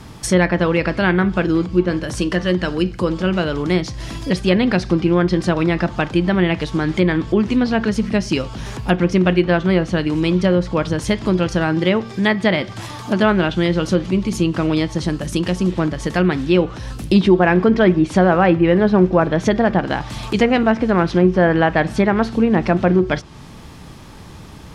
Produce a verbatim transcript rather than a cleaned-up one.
La categoria catalana han perdut vuitanta-cinc a trenta-vuit contra el badalonès. Les tianenques continuen sense guanyar cap partit, de manera que es mantenen últimes a la classificació. El pròxim partit de les noies serà diumenge a dos quarts de set contra el Sant Andreu Natzaret. D'altra banda, les noies del Sots vint-i-cinc han guanyat seixanta-cinc a cinquanta-set al Manlleu i jugaran contra el Lliçà de Vall divendres a un quart de set de la tarda. I tanquem bàsquet amb els nois de la tercera masculina, que han perdut per